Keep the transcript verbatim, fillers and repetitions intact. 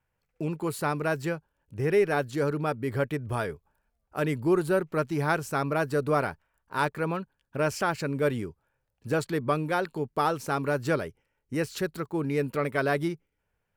उनको साम्राज्य धेरै राज्यहरूमा विघटित भयो अनि गुर्जर प्रतिहार साम्राज्यद्वारा आक्रमण र शासन गरियो, जसले बङ्गालको पाल साम्राज्यलाई यस क्षेत्रको नियन्त्रणका लागि